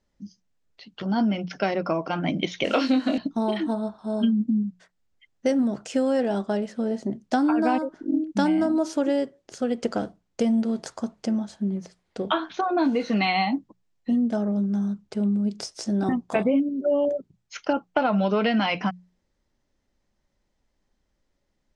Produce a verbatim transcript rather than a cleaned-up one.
ちょっと何年使えるかわかんないんですけど。うはあはあはあ。んうん。でも キューオーエル 上がりそうですね。旦上がりま那、すね。旦那もそれ、それってか、電動使ってますね、ずっと。あ、そうなんですね。いいんだろうなって思いつつ、ななんかんか、電動使ったら戻れない感